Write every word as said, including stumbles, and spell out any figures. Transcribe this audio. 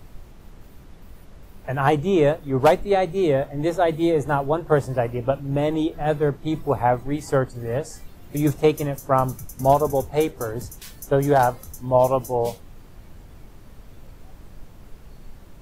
an idea, you write the idea, and this idea is not one person's idea, but many other people have researched this. So you've taken it from multiple papers, so you have multiple